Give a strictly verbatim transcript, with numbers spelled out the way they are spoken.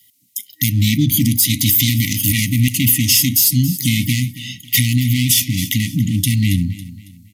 Daneben produziert die Firma auch Werbemittel für Schützen, Jäger, Karnevalssportler und Unternehmen.